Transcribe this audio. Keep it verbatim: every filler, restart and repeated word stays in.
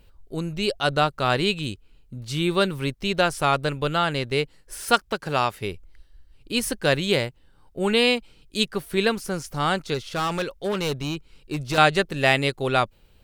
उं'दी अदाकारी गी जीवन वृत्ति दा साधन बनाने दे सख्त खलाफ हे, इस करियै उ'नें इक फिल्म संस्थान च शामल होने दी इजाज़त लैने कोला